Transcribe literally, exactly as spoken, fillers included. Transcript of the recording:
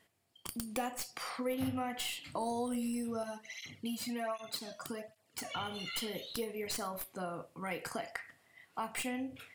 that's pretty much all you uh, need to know to click to um to give yourself the right click option.